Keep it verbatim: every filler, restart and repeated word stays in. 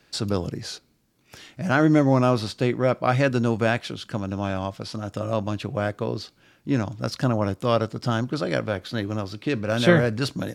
disabilities. And I remember when I was a state rep, I had the no-vaxxers come into my office, and I thought, oh, a bunch of wackos. You know, that's kind of what I thought at the time, because I got vaccinated when I was a kid, but I never sure. had this many.